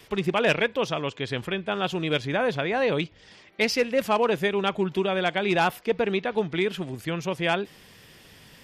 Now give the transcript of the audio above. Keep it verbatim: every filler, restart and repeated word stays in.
principales retos a los que se enfrentan las universidades a día de hoy es el de favorecer una cultura de la calidad que permita cumplir su función social